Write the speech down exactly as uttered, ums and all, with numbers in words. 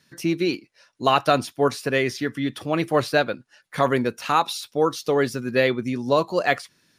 T V. Locked On Sports Today is here for you twenty-four seven, covering the top sports stories of the day with the local experts